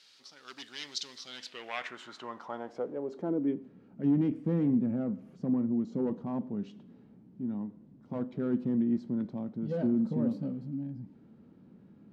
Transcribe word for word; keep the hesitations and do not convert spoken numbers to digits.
Looks like Irby Green was doing clinics, Bill Watrous was doing clinics. It was kind of a, a unique thing to have someone who was so accomplished. You know, Clark Terry came to Eastman and talked to the yeah, students. Yeah, of course, you know. That was amazing.